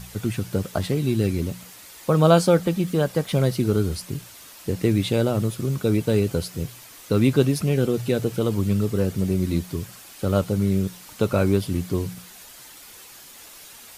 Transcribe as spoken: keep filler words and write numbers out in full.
हटू शकतात अशाही लिहिल्या गेल्या. पण मला असं वाटतं की त्या त्या क्षणाची गरज असते, त्या त्या विषयाला अनुसरून कविता येत असते. कवी कधीच नाही ठरवत की आता चला भुजंग प्रयातमध्ये मी लिहितो, चला आता मी फक्त काव्यच लिहितो.